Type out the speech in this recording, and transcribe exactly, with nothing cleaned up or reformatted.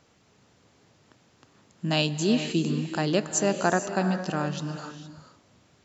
найди фильм коллекция короткометражных